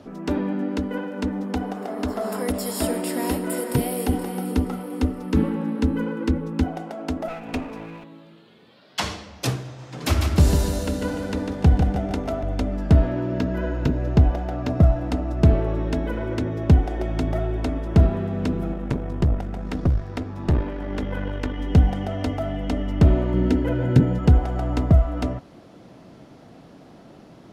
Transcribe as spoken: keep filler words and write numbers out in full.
Purchase your track today.